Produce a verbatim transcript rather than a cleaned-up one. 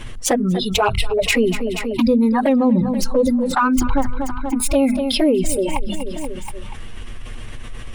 Suddenly he dropped from the tree, and in another moment was holding his arms apart and staring curiously at me.